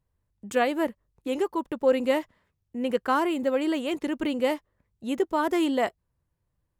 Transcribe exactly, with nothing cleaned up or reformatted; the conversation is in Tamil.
டிரைவர், எங்க கூப்ட்டு போறீங்க? நீங்க காரை இந்த வழில ஏன் திருப்புறீங்க? இது பாதை இல்ல.